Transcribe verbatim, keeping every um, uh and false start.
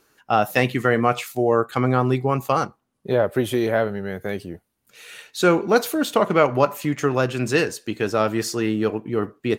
uh, thank you very much for coming on League One Fun. Yeah, I appreciate you having me, man. Thank you. So let's first talk about what Future Legends is, because obviously you'll you'll be